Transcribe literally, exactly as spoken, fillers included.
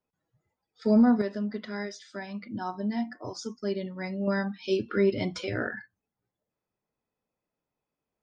Former rhythm guitarist Frank Novinec also played in Ringworm, Hatebreed and Terror.